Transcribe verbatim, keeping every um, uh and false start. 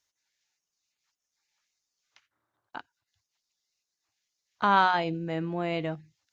A- Ay, me muero.